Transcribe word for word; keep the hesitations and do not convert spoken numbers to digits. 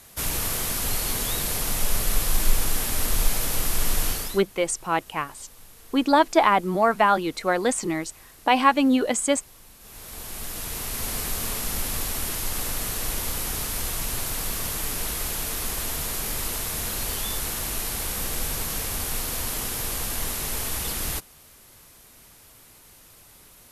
With this podcast, we'd love to add more value to our listeners by having you assist.